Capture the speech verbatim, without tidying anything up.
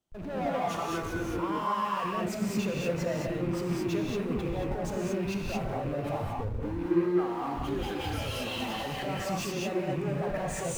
Ah, non si dice presente, non si dice appunto qualcosa di recitato hanno fatto. No, classici regali di una cassa